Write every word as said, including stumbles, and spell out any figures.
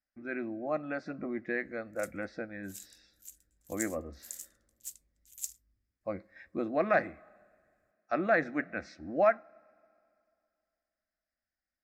If there is one lesson to be taken, that lesson is forgive others. Okay. Because wallahi, Allah is witness. What